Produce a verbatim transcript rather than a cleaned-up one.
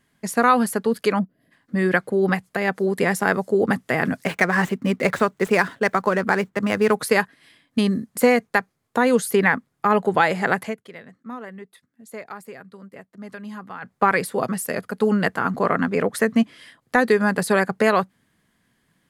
tässä rauhassa tutkinut myyräkuumetta ja puutiaisaivokuumetta ja ehkä vähän sitten niitä eksoottisia lepakoiden välittämiä viruksia, niin se, että tajus siinä alkuvaiheella, että hetkinen, että mä olen nyt se asiantuntija, että meitä on ihan vaan pari Suomessa, jotka tunnetaan koronavirukset, niin täytyy myöntää, että se oli aika pelottavaa.